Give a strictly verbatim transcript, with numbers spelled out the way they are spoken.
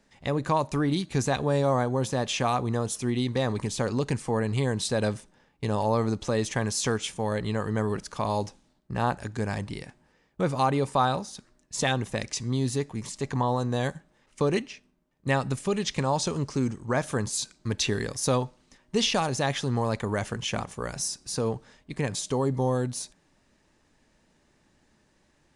And we call it three D because that way, all right, where's that shot? We know it's three D. Bam, we can start looking for it in here instead of, you know, all over the place trying to search for it and you don't remember what it's called. Not a good idea. We have audio files, sound effects, music. We can stick them all in there. Footage. Now, the footage can also include reference material. So this shot is actually more like a reference shot for us. So you can have storyboards.